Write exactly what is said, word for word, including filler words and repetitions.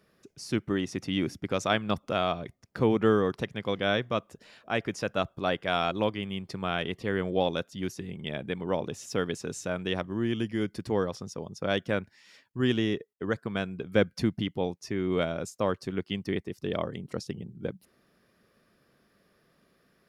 super easy to use, because I'm not a coder or technical guy, but I could set up like uh, logging into my Ethereum wallet using uh, the Moralis services, and they have really good tutorials and so on. So I can really recommend Web two people to uh, start to look into it if they are interested in Web.